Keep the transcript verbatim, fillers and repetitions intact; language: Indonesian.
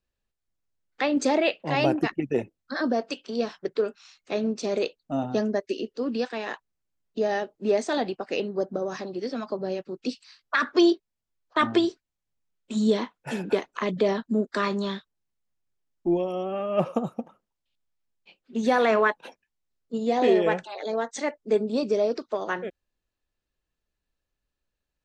Kain jarik, Oh, kain batik Kak. gitu ya? Heeh, batik, iya betul. Kain jarik. Heeh. Yang batik itu dia kayak ya biasalah dipakein buat bawahan gitu sama kebaya putih. Tapi, tapi Hmm. dia tidak ada mukanya. Wah. Dia lewat, dia lewat Iya. kayak lewat sret dan dia jalannya tuh pelan.